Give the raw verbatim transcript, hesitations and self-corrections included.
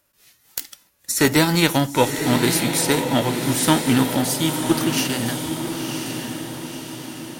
Ces derniers remportent en des succès en repoussant une offensive autrichienne.